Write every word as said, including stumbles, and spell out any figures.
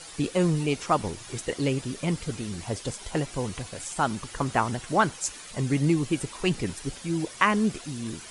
The only trouble is that Lady Enterdean has just telephoned to her son to come down at once and renew his acquaintance with you and Eve.